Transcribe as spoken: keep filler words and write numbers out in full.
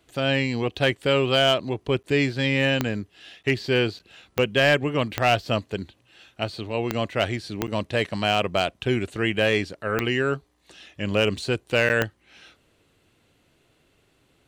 thing, and we'll take those out and we'll put these in. And he says, but Dad, we're going to try something. I said, well, we're going to try. He says, we're going to take them out about two to three days earlier and let them sit there